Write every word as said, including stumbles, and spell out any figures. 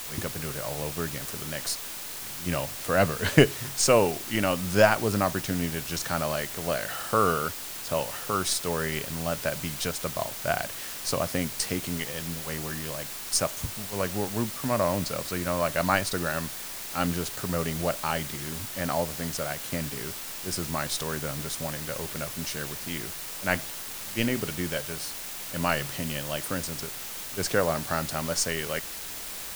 wake up and do it all over again for the next, you know, forever. So, you know, that was an opportunity to just kind of like let her tell her story and let that be just about that. So I think taking it in a way where you like self, like we're, we promote our own self. So, you know, like on my Instagram, I'm just promoting what I do and all the things that I can do. This is my story that I'm just wanting to open up and share with you. And I, being able to do that just, in my opinion, like for instance, this Carolina Primetime, let's say like